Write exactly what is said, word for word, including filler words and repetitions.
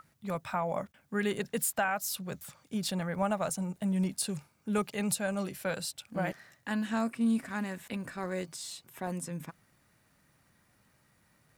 your power. Really, it, it starts with each and every one of us, and, and you need to look internally first, right? And how can you kind of encourage friends and family?